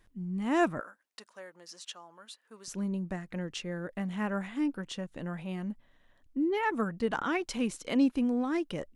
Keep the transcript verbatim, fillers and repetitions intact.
Never, declared Missus Chalmers, who was leaning back in her chair and had her handkerchief in her hand. Never did I taste anything like it.